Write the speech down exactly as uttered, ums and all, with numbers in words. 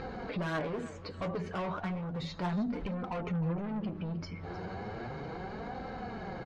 Klar ist, ob es auch einen Bestand im autonomen Gebiet